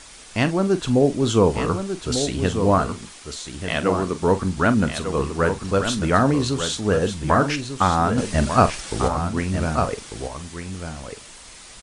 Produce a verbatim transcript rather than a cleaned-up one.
And when the tumult was over, the, the sea had over, won. The sea had and won. Over the broken remnants and of those red cliffs, the armies of Slid marched on and up the long green valley.